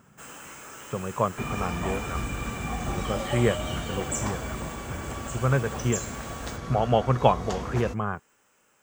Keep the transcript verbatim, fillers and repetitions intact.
สมัยก่อนติดพนันเยอะครับแล้วก็เครียดจะลงเครียดคิดว่าน่าจะเครียดหมอหมอคนก่อนบอกเครียดมาก